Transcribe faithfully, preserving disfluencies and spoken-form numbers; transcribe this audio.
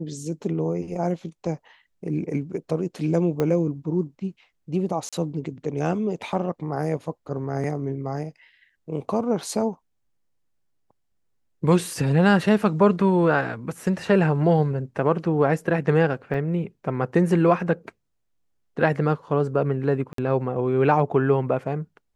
بالذات اللي هو ايه، عارف انت، ال- ال- طريقة اللامبالاة والبرود دي، دي بتعصبني جدا. يا عم اتحرك معايا، فكر معايا، اعمل معايا، ونقرر سوا. بص يعني انا شايفك برضو، بس انت شايل همهم، انت برضو عايز تريح دماغك فاهمني. طب ما تنزل لوحدك تريح دماغك خلاص بقى من الليله دي كلها، وما- ويولعوا كلهم بقى فاهم.